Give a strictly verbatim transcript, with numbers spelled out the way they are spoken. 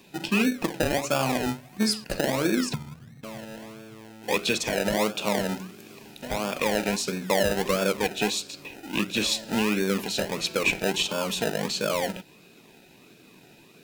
Keep the pole down. He's poised. It just had a hard time. Uh, elegance and bold about it, but just, you just knew you were in for something special each time, so they sound.